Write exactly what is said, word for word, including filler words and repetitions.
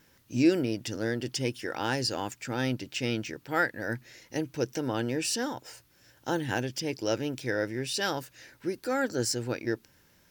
You need to learn to take your eyes off trying to change your partner and put them on yourself, on how to take loving care of yourself, regardless of what your